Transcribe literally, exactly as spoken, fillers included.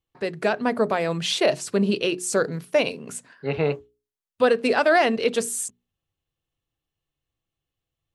gut microbiome shifts when he ate certain things. Mm-hmm. But at the other end, it just